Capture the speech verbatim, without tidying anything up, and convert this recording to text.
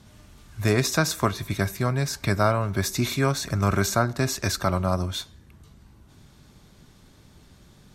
De estas fortificaciones quedaron vestigios en los resaltes escalonados.